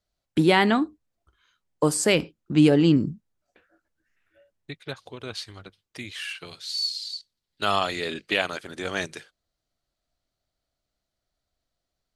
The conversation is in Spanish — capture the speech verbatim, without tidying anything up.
piano o C, violín. Teclas, cuerdas y martillos. No, y el piano, definitivamente.